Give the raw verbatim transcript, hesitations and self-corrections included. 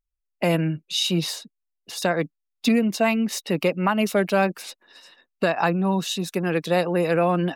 um, she's started doing things to get money for drugs that I know she's going to regret later on.